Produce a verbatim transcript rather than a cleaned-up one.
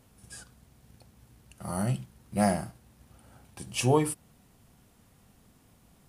All right. Now, the joyful